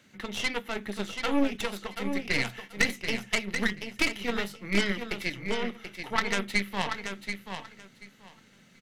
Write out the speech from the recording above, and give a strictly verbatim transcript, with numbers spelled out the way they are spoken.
Consumer Focus has only just got into gear. This is a ridiculous move. It is one Quango too far.